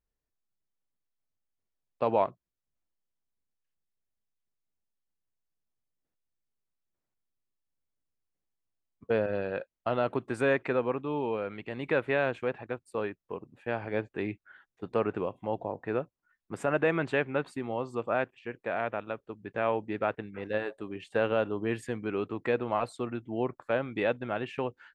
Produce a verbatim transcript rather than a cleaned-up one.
طبعا. ب- انا كنت زيك كده برضو، ميكانيكا فيها شويه حاجات سايت، برضو فيها حاجات ايه تضطر تبقى في موقع وكده. بس انا دايما شايف نفسي موظف قاعد في شركه، قاعد على اللابتوب بتاعه بيبعت الميلات وبيشتغل وبيرسم بالاوتوكاد ومعاه السوليد وورك، فاهم، بيقدم عليه الشغل.